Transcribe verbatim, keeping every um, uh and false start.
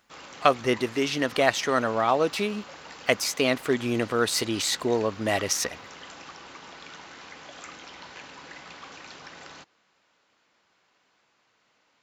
of the Division of Gastroenterology at Stanford University School of Medicine.